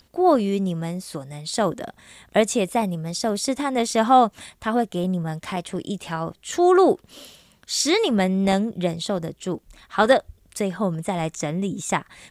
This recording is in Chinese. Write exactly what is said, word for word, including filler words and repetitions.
过于你们所能受的，而且在你们受试探的时候，他会给你们开出一条出路，使你们能忍受得住。好的，最后我们再来整理一下